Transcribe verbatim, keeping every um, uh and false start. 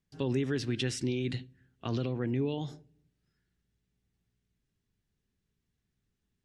believers, we just need a little renewal.